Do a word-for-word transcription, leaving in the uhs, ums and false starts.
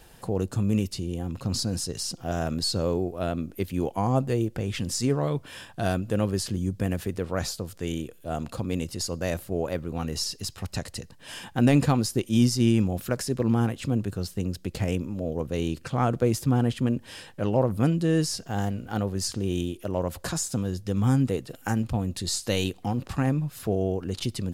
call it community um, consensus. Um, so um, if you are the patient zero, um, then obviously you benefit the rest of the um, community. So therefore, everyone is is protected. And then comes the easy, more flexible management, because things became more of a cloud-based management. A lot of vendors and, and obviously a lot of customers demanded endpoint to stay on-prem for legitimate